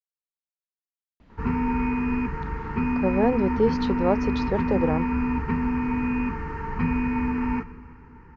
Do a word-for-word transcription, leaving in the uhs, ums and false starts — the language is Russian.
квн две тысячи двадцать четвертая игра